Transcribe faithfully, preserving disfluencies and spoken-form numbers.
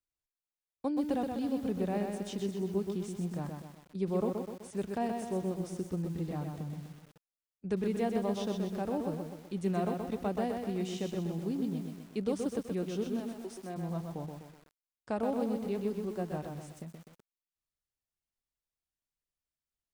Он неторопливо пробирается через глубокие снега, его рог сверкает, словно усыпанный бриллиантами. Добредя до волшебной коровы, единорог припадает к ее щедрому вымени и досыта пьет жирное вкусное молоко. Корова не требует благодарности.